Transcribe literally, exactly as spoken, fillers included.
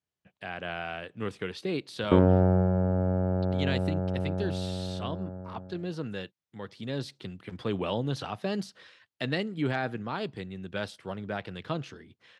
at uh, North Dakota State. So, you know, I think I think there's some optimism that Martinez can can play well in this offense. And then you have, in my opinion, the best running back in the country.